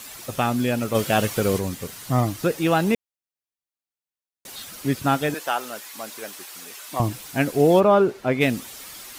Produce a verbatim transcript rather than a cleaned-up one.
Family అన్నట్టు ఒక character ఎవరు ఉంటారు. సో ఇవన్నీ విచ్ నాకైతే చాలా మంచిగా అనిపిస్తుంది. And overall again